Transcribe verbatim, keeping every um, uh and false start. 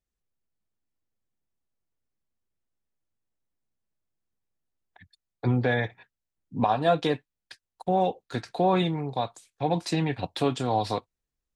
근데 만약에 코, 그 코어힘과 허벅지 힘이 받쳐주어서